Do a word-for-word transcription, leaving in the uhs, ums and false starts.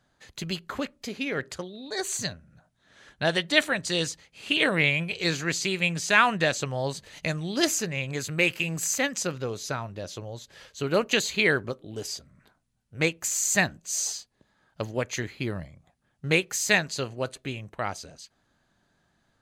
to be quick to hear, to listen. Now, the difference is hearing is receiving sound decimals and listening is making sense of those sound decimals. So don't just hear, but listen. Make sense of what you're hearing. Make sense of what's being processed.